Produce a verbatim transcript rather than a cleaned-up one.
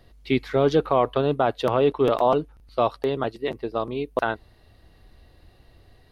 تیتراژ کارتون بچه‌های کوه آلپ ساخته مجید انتظامی با صحنه‌های